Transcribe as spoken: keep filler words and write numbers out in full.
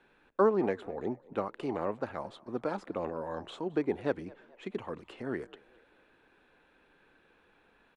Early next morning, Dot came out of the house with a basket on her arm so big and heavy she could hardly carry it.